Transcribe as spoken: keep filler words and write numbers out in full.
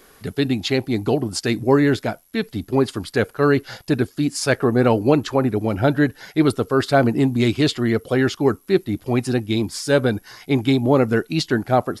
Defending champion Golden State Warriors got fifty points from Steph Curry to defeat Sacramento one twenty to one hundred. It was the first time in N B A history a player scored fifty points in a Game seven. In Game one of their Eastern Conference